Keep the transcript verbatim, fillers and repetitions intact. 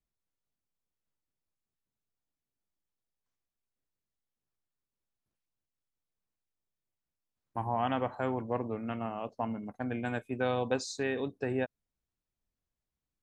ما هو انا بحاول برضو ان انا اطلع من المكان اللي انا فيه ده، بس قلت هي